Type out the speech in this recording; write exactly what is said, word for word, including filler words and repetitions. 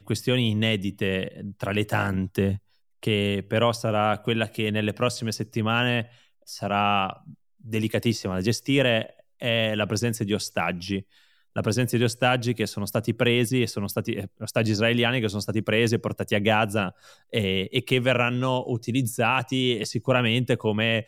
questioni inedite tra le tante, che però sarà quella che nelle prossime settimane sarà delicatissima da gestire, è la presenza di ostaggi. La presenza di ostaggi che sono stati presi e sono stati ostaggi israeliani che sono stati presi e portati a Gaza e, e che verranno utilizzati sicuramente come